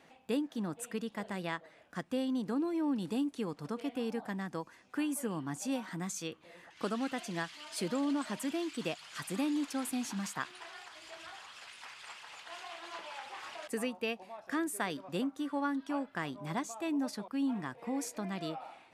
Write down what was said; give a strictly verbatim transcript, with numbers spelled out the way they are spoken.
電気の作り方や家庭にどのように電気を届けているかなどクイズを交え話し、子どもたちが手動の発電機で発電に挑戦しました。続いて関西電気保安協会奈良支店の職員が講師となり、